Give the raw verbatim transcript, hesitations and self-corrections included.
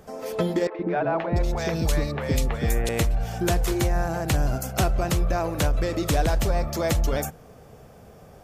Baby girl, I work, work, work, work, work. Latiana, up and down, baby girl, I twerk, twerk, twerk.